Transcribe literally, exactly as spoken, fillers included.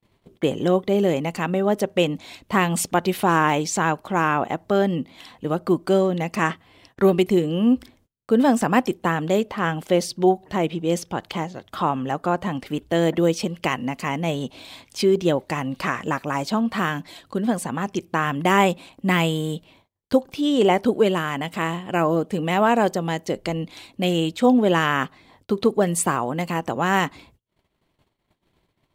เปลี่ยนโลกได้เลยนะคะไม่ว่าจะเป็นทาง Spotify, SoundCloud, Apple หรือว่า Google นะคะรวมไปถึงคุณผู้ฟังสามารถติดตามได้ทาง Facebook Thai พี บี เอส พอดแคสต์ ดอท คอม แล้วก็ทาง Twitter ด้วยเช่นกันนะคะในชื่อเดียวกันค่ะหลากหลายช่องทางคุณผู้ฟังสามารถติดตามได้ในทุกที่และทุกเวลานะคะเราถึงแม้ว่าเราจะมาเจอกันในช่วงเวลาทุกๆวันเสาร์นะคะแต่ว่า